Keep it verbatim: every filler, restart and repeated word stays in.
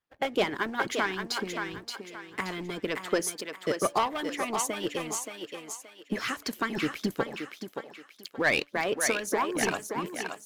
Again, I'm not Again, trying, I'm to, not trying to add a negative add twist. A negative twist. All I'm trying, all to, say I'm is, trying to say is you have to find, you your, have people. To find your people. Right. Right? right. So as long as yeah. you